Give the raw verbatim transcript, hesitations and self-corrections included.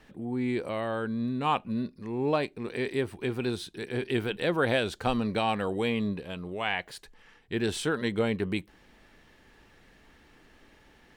We are not like, if if it is, if it ever has come and gone or waned and waxed, it is certainly going to be